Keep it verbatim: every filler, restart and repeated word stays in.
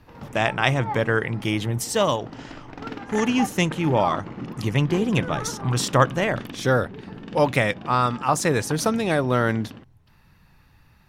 that, and I have better engagement. So, who do you think you are giving dating advice? I'm going to start there. Sure. Okay, um, I'll say this. There's something I learned